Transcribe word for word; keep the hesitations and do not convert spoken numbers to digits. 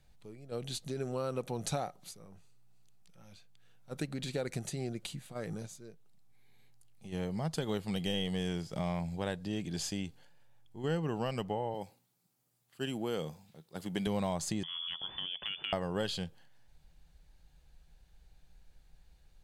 but you know, just didn't wind up on top. So I, I think we just got to continue to keep fighting. That's it. Yeah, my takeaway from the game is um, what I did get to see. We were able to run the ball pretty well, like, like we've been doing all season. I've been rushing.